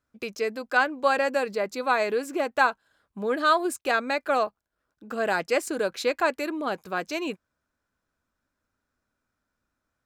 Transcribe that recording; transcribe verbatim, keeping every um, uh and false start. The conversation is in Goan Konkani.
टिचें दुकान बऱ्या दर्ज्याची वायरूच घेता म्हूण हांव हुस्क्यामेकळों. घराचे सुरक्षेखातीर म्हत्वाचें न्ही?